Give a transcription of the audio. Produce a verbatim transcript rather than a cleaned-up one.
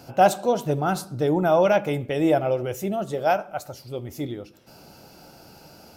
Atascos de más de una hora que impedían a los vecinos llegar hasta sus domicilios.